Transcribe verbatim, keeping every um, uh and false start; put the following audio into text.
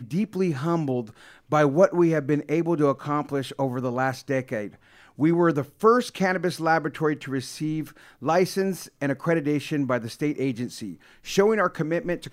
deeply humbled by what we have been able to accomplish over the last decade. We were the first cannabis laboratory to receive license and accreditation by the state agency, showing our commitment to